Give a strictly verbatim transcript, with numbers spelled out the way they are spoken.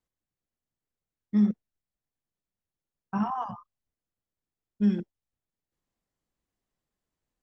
嗯，哦，嗯